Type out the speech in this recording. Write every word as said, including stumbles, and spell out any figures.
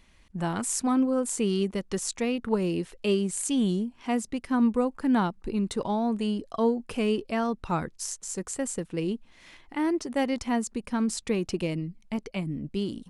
Thus, one will see that the straight wave A C has become broken up into all the O K L parts successively, and that it has become straight again at N B.